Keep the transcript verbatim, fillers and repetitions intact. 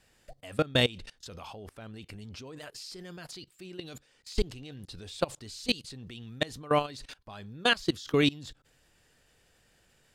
ever made, so the whole family can enjoy that cinematic feeling of sinking into the softest seats and being mesmerised by massive screens